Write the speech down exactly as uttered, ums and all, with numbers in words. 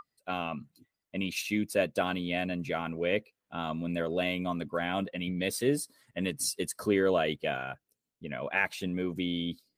um, and he shoots at Donnie Yen and John Wick um, when they're laying on the ground, and he misses, and it's it's clear like uh, you know action movie